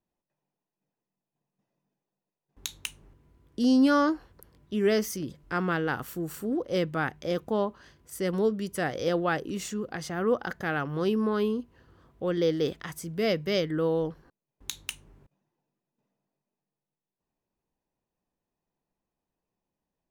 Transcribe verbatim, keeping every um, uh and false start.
iyán, ìrẹsì, àmàlà, fùfú, ẹ̀bà, ẹ̀kọ, sẹ̀móbità, ẹ̀wà, iṣu, àsáró, àkàrà, mọ́ínmọ́ín, ọ̀lẹ̀lẹ̀ àti bẹ́ẹ̀ bẹ́ẹ̀ lọ.